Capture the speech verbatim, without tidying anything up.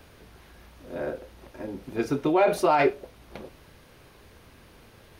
Uh, and visit the website.